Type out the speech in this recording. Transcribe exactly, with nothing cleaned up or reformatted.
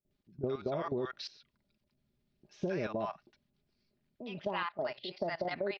Those, Those artworks say a lot. Exactly. She says every